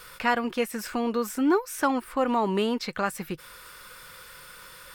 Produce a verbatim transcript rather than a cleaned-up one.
Claro que esses fundos não são formalmente classificados